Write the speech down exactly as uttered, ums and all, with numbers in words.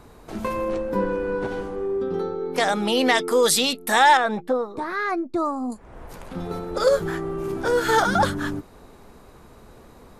Cammina così tanto. Tanto. Uh, uh.